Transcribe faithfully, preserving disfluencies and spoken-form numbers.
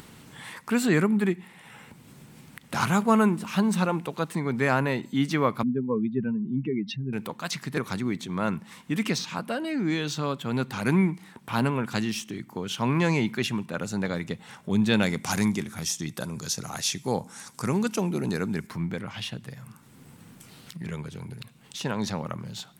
그래서 여러분들이 나라고 하는 한 사람 똑같은 거 내 안에 이지와 감정과 의지라는 인격의 채널은 똑같이 그대로 가지고 있지만 이렇게 사단에 의해서 전혀 다른 반응을 가질 수도 있고 성령의 이끄심을 따라서 내가 이렇게 온전하게 바른 길을 갈 수도 있다는 것을 아시고 그런 것 정도는 여러분들이 분별을 하셔야 돼요. 이런 것 정도는 신앙생활하면서